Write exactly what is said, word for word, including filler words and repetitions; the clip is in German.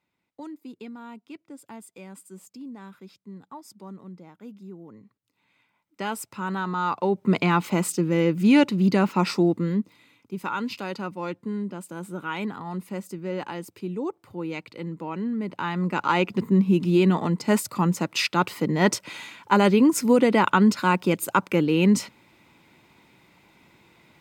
Und wie immer gibt es als erstes die Nachrichten aus Bonn und der Region. Das Panama Open Air Festival wird wieder verschoben. Die Veranstalter wollten, dass das Rheinauen-Festival als Pilotprojekt in Bonn mit einem geeigneten Hygiene- und Testkonzept stattfindet. Allerdings wurde der Antrag jetzt abgelehnt.